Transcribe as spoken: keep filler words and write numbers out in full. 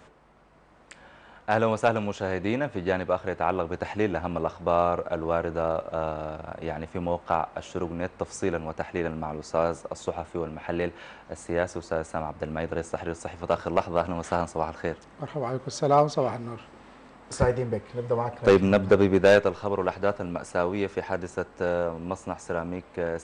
أهلا وسهلا مشاهدينا. في جانب آخر يتعلق بتحليل أهم الأخبار الواردة يعني في موقع الشروق نت تفصيلا وتحليلا مع الأستاذ الصحفي والمحلل السياسي أستاذ سامي عبد المعيد رئيس تحرير الصحفي في آخر لحظة. أهلا وسهلا، صباح الخير. مرحبا، عليكم السلام وصباح النور. سعيدين بك. نبدأ معك. طيب نبدأ ببداية الخبر والأحداث المأساوية في حادثة مصنع سيراميك